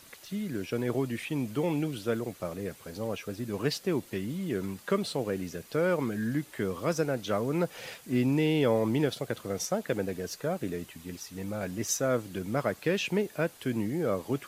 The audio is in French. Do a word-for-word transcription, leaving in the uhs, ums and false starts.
Le jeune héros du film dont nous allons parler à présent a choisi de rester au pays. Comme son réalisateur, Luc Razanadjaone est né en mille neuf cent quatre-vingt-cinq à Madagascar. Il a étudié le cinéma à l'E S A V de Marrakech, mais a tenu à retourner